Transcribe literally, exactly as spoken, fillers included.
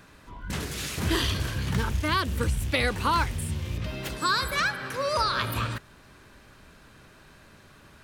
Not bad for spare parts. Pause